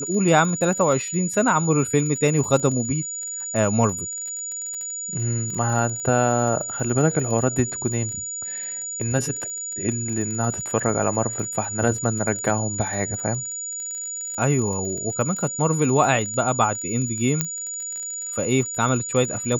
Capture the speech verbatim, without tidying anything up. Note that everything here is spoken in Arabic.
نقول يا عم ثلاثة وعشرين سنة عملوا الفيلم تاني وخدموا بيه آه مارفل. مم، ما انت خلي بالك الحوارات دي تكون ايه، الناس بتقل انها تتفرج على مارفل، فاحنا لازم نرجعهم بحاجة، فاهم؟ ايوه و- وكمان كانت مارفل وقعت بقى بعد اند جيم، فايه عملت شوية افلام